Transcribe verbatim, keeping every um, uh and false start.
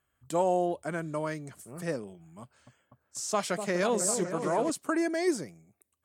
dull and annoying film. Sasha Cale's Supergirl was pretty amazing.